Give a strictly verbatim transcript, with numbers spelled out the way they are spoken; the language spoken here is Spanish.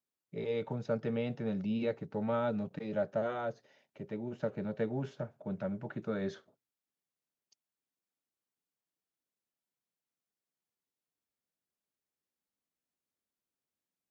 eh, constantemente en el día, qué tomas, no te hidratas, qué te gusta, qué no te gusta. Contame un poquito de eso.